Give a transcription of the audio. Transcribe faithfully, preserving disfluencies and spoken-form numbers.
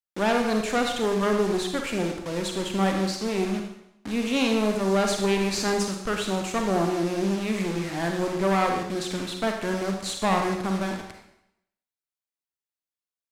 Rather than trust to a verbal description of the place, which might mislead, Eugene, with a less weighty sense of personal trouble on him than he usually had, would go out with Mister Inspector, note the spot, and come back.